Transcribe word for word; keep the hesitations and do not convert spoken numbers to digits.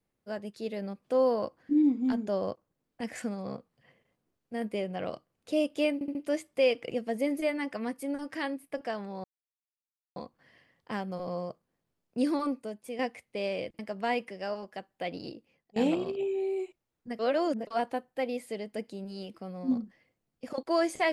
ができるのと、うんうん。あと、なんかその、なんて言うんだろう。経験として、やっぱ全然なんか街の感じとかも、あの、日本と違くて、なんかバイクが多かったり、あの、ええなんかロードを渡ったりするときに、この、うん。歩行者